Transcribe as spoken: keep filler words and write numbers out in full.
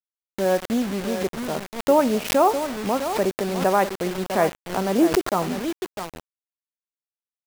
книги Виггинса. Что еще можешь порекомендовать поизучать аналитикам